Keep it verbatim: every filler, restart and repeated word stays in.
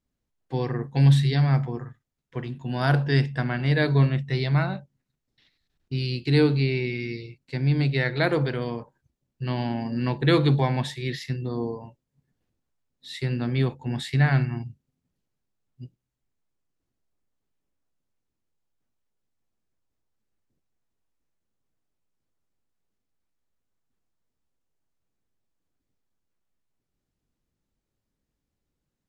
por, ¿cómo se llama? Por, por incomodarte de esta manera con esta llamada. Y creo que, que a mí me queda claro, pero no, no creo que podamos seguir siendo, siendo amigos como si nada, ¿no?